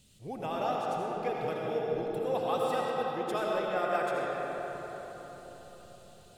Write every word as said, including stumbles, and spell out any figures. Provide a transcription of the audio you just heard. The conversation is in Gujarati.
હું નારાજ છું કે ધર્મો ભૂતનો હાસ્યાસ્પદ વિચાર લઈને આવ્યા છે.